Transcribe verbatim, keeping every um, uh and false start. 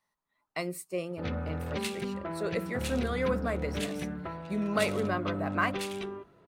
and staying in, in frustration. So if you're familiar with my business, you might remember that my